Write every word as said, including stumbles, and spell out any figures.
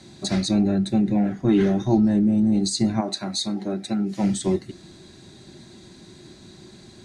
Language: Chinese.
产生的振动会由后面命令信号产生的振动所抵消。